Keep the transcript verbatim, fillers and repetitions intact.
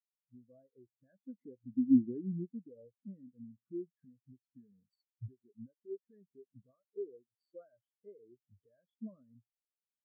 You buy a faster trip to get you where you need to go and an improved transit experience. Visit metrotransit.org slash a dash line